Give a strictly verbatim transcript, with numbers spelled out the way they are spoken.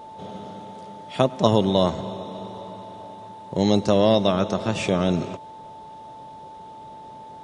حطه الله، ومن تواضع تخشعا